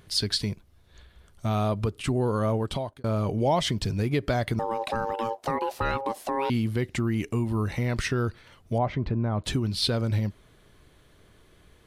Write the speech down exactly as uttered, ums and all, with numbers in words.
sixteen. Uh, but you're, uh, we're talking uh, Washington. They get back in the road thirty-five to three victory over Hampshire. Washington now two and seven. Ham-